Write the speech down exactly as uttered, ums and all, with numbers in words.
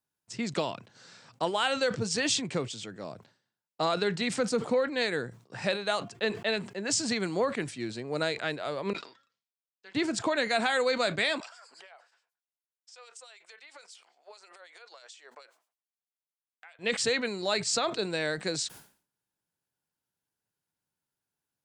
He's gone. A lot of their position coaches are gone. Uh, their defensive coordinator headed out, and and and this is even more confusing. When I, I I'm gonna, their defense coordinator got hired away by Bama. Yeah. So it's like their defense wasn't very good last year, but Nick Saban liked something there because